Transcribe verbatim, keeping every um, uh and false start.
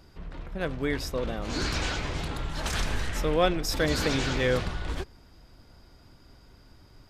I'm gonna have weird slowdown. So one strange thing you can do